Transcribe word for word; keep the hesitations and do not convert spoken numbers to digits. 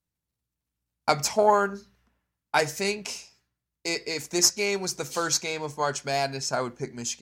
I'm torn. I think if this game was the first game of March Madness, I would pick Michigan